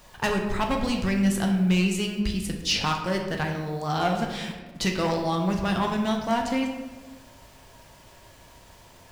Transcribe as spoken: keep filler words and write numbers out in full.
I would probably bring this amazing piece of chocolate that I love to go along with my almond milk latte.